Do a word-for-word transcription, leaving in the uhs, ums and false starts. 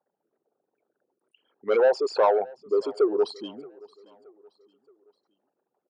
Jmenoval se Saul, byl sice urostlý,